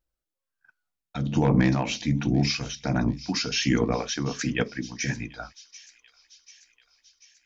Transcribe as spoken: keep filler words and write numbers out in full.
Actualment els títols estan en possessió de la seva filla primogènita.